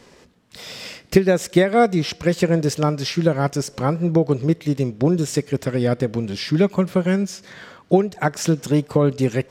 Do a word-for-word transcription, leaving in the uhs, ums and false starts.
Tilda Sgera, die Sprecherin des Landesschülerrates Brandenburg und Mitglied im Bundessekretariat der Bundesschülerkonferenz, und Axel Drekoll, Direktor